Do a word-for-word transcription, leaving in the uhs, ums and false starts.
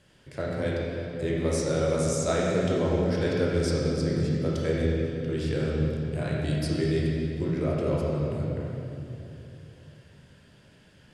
Krankheit, irgendwas, äh, was es sein könnte, warum du schlechter bist, sondern es ist wirklich Übertraining durch ähm, ja, irgendwie zu wenig Kohlenhydrate aufnehmen.